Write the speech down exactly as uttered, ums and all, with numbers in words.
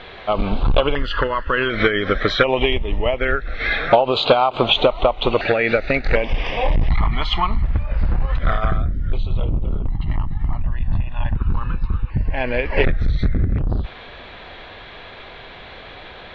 Um, everything's cooperated, the, the facility, the weather, all the staff have stepped up to the plate. I think that on this one, uh, this is our third camp under eighteen I performance, and it, it's